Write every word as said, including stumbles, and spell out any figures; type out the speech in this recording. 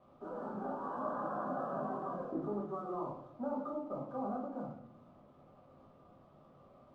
You pull the drive it off. No, of course not. Go on, have a go.